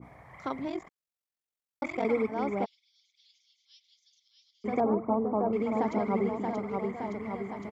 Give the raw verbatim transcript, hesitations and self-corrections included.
Complete schedule with you. Meetings such a hobby, such a hobby, such a hobby, such a hobby.